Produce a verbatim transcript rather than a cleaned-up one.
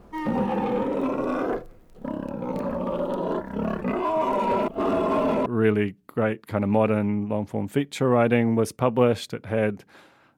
Really great kind of modern long-form feature writing was published. It had